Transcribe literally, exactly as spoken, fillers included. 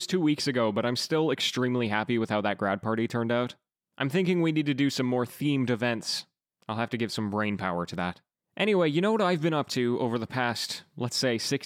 two weeks ago, but I'm still extremely happy with how that grad party turned out. I'm thinking we need to do some more themed events. I'll have to give some brain power to that. Anyway, you know what I've been up to over the past, let's say, six